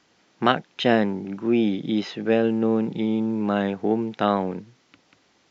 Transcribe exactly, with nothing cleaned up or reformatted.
Makchang Gui is well known in my hometown